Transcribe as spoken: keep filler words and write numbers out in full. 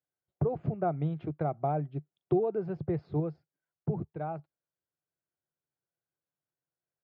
profundamente o trabalho de todas as pessoas por trás